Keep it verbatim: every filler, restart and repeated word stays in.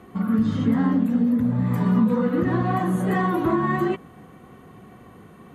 Прощаю, боль расставания.